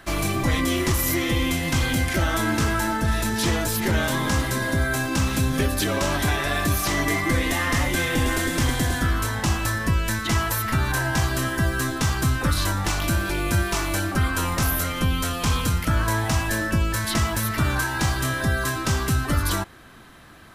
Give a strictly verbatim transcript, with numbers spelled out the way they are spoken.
When you see me come, just come, lift your hands to the great I am. Just come, worship the King. When you see me come, just come, lift your